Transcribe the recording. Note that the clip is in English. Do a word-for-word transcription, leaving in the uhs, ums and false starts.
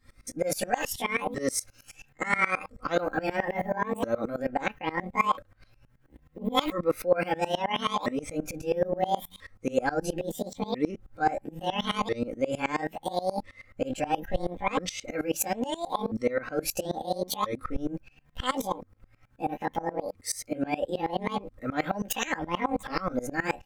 this restaurant. This, uh, I don't, I mean, I don't know who owns it, I don't know their background, but never before have they ever had anything to do with the L G B T community, but they're having, they have a, a drag queen brunch every Sunday, and they're hosting a drag queen pageant in a couple of weeks. In my, you know, in my, in my hometown. My hometown is not